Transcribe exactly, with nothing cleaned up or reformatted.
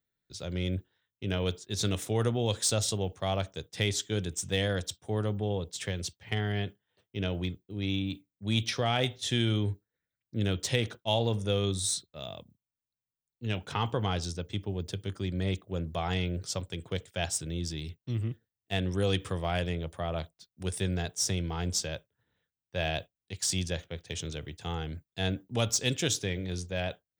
I mean, you know, it's it's an affordable, accessible product that tastes good. It's there. It's portable. It's transparent. You know, we we we try to, you know, take all of those, uh, you know, compromises that people would typically make when buying something quick, fast, and easy, mm-hmm. and really providing a product within that same mindset that exceeds expectations every time. And what's interesting is that